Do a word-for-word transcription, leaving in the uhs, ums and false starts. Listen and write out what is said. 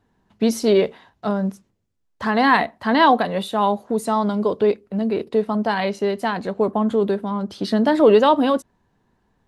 比起嗯谈恋爱，谈恋爱我感觉是要互相能够对能给对方带来一些价值或者帮助对方提升，但是我觉得交朋友